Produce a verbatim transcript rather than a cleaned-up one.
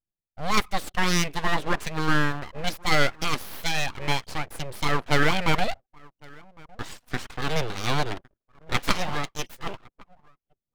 Left of screen to those watching along, Mister S C matrix himself a remedy. Just really loud. I tell you what, it's not